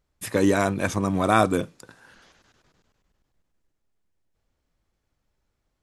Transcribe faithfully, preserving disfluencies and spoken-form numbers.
Fica aí a- essa namorada.